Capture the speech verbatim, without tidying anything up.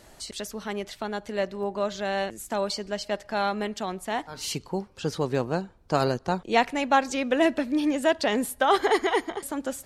Przesłuchanie trwa na tyle długo, że stało się dla świadka męczące. A siku przysłowiowe? Toaleta? Jak najbardziej, byle pewnie nie za często. Są to